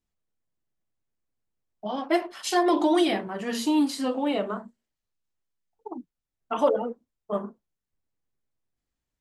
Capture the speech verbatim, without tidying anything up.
哦，哎，是他们公演吗？就是新一期的公演吗？然后，然后，嗯，